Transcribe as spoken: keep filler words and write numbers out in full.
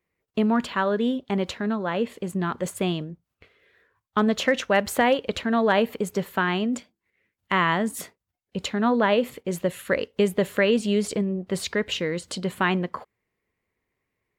Immortality and eternal life is not the same. On the church website, eternal life is defined as eternal life is the, fra- is the phrase used in the scriptures to define the